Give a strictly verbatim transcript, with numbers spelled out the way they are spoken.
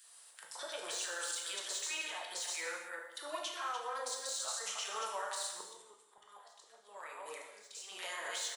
Clipping serves to give the street atmosphere to which our Lawrence and Suffrage Joan of Arc's moved with glory with their banners.